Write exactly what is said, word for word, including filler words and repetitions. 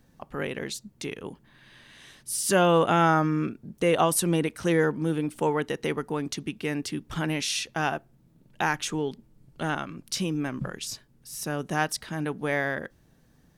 operators do. So um, they also made it clear moving forward that they were going to begin to punish uh, actual um, team members. So that's kind of where